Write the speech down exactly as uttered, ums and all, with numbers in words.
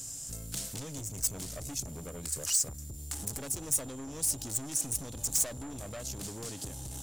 Многие из них смогут отлично облагородить ваш сад. Декоративно-садовые мостики изумительно смотрятся в саду, на даче, в дворике.